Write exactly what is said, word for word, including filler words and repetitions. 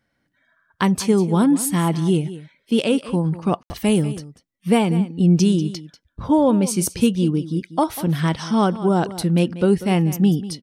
Until one sad year, the acorn crop failed. Then, indeed, poor Missus Piggy Wiggy often had hard work to make both ends meet.